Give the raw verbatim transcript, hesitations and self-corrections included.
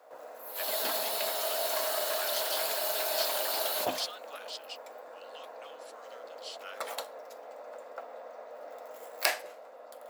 Sunglasses will look no further than stacking.